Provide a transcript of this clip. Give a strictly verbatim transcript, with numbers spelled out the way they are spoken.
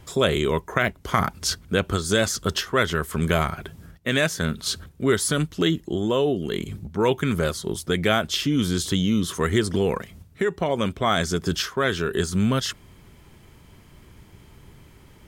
clay, or cracked pots that possess a treasure from God. In essence, we're simply lowly, broken vessels that God chooses to use for His glory. Here Paul implies that the treasure is much